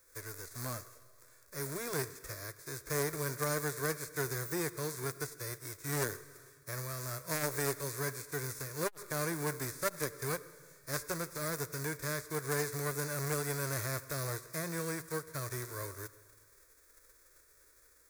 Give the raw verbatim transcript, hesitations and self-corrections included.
later this month. A wheelage tax is paid when drivers register their vehicles with the state each year. And while not all vehicles registered in Saint Louis County would be subject to it, estimates are that the new tax would raise more than a million and a half dollars annually for county road repairs.